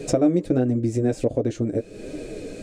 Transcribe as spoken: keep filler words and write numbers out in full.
مثلا میتونن این بیزینس رو خودشون